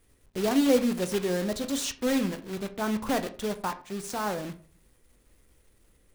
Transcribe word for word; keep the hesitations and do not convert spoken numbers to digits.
The young lady visitor emitted a scream that would have done credit to a factory siren.